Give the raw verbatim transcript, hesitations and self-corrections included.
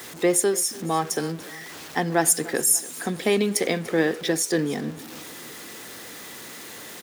Vessus, Martin, and Rusticus, complaining to Emperor Justinian.